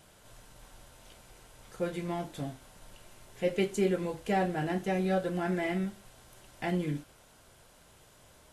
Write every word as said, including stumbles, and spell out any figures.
Creux du menton. Répétez le mot calme à l'intérieur de moi-même. Annule.